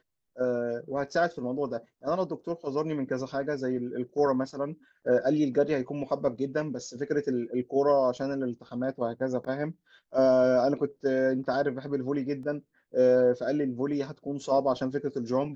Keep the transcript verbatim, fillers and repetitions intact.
آه، وهتساعد في الموضوع ده. يعني انا الدكتور حذرني من كذا حاجه زي ال- الكوره مثلا. آه، قال لي الجري هيكون محبب جدا، بس فكره ال- الكوره عشان الالتحامات وهكذا، فاهم. آه، انا كنت، آه، انت عارف بحب الفولي جدا. آه، فقال لي الفولي هتكون صعبه عشان فكره الجامب.